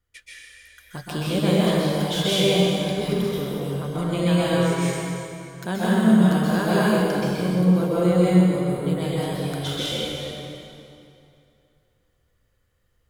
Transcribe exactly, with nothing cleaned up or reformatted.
Akaine erangi ya kashenda hamwe n'erangi kandi omu maraka gaayo harimu orubaho n'erangi ya kashenda.